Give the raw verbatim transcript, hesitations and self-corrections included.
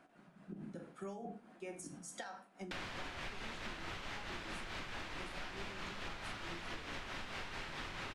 the probe gets stuck and the